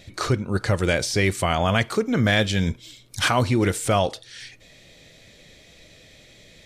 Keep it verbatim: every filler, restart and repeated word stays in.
couldn't recover that save file. And I couldn't imagine how he would have felt